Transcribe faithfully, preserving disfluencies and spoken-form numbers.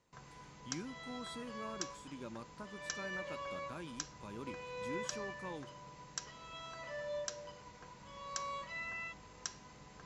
有効性がある薬が全く使えなかっただいいっ波より重症化を